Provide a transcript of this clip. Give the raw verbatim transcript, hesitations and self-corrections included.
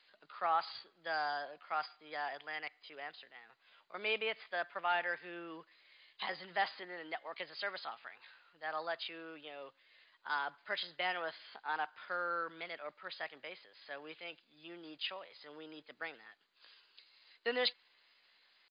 across the across the uh, Atlantic to Amsterdam. Or maybe it's the provider who has invested in a network as a service offering that'll let you, you know, uh, purchase bandwidth on a per minute or per second basis. So we think you need choice, and we need to bring that. Then there's